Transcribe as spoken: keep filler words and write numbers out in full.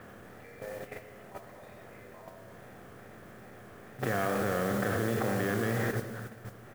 Ya, o sea, casi me conviene.